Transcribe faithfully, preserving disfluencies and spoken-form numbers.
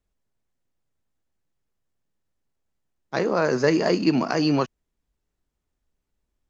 ايوه، زي اي م- اي